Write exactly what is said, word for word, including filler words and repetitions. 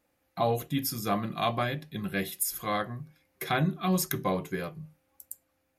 Auch die Zusammenarbeit in Rechtsfragen kann ausgebaut werden.